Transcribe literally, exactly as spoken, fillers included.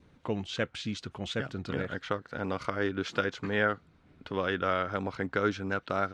concepties, de concepten ja, terecht. Ja, exact. En dan ga je dus steeds meer, terwijl je daar helemaal geen keuze in hebt daar,